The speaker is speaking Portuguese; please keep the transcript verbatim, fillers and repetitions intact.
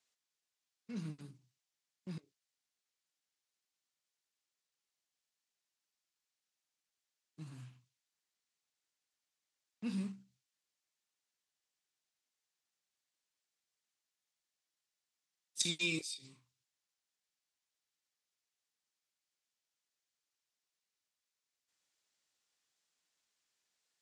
Uhum, uhum. Uhum. Uhum. Sim, sim.